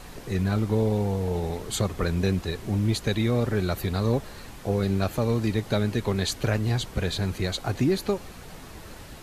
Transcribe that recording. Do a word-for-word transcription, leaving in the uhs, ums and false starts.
en algo sorprendente, un misterio relacionado o enlazado directamente con extrañas presencias. ¿A ti esto